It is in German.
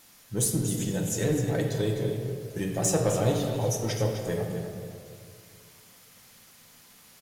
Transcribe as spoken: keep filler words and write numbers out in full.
Müssen die finanziellen Beiträge für den Wasserbereich aufgestockt werden?